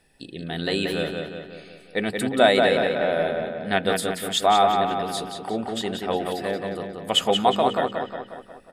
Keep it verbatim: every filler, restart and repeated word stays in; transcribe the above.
in mijn leven er naartoe leidde, uh, naar dat soort verslavingen, dat soort kronkels in het hoofd, hè, want dat was gewoon makkelijker.